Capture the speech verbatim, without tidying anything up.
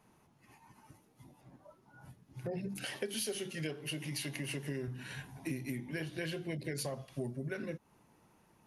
Et tu sais ce qui, ce qui, ce qui, ce que, et, et, les, les gens pourraient prendre ça pour un problème, mais